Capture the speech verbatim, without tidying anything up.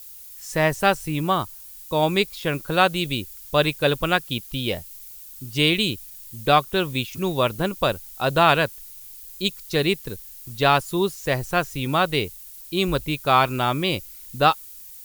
सहसा सिम्हा कामिक श्रृंखला दी बी परिकल्पना कीती ऐ, जेह्‌ड़ी डाक्टर विष्णुवर्धन पर अधारत इक चरित्र जासूस सहसा सिम्हा दे हिम्मती कारनामें दा